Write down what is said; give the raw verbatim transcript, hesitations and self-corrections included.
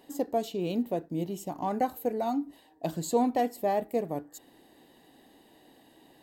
'n pasiënt wat mediese aandag verlang, 'n gesondheidswerker wat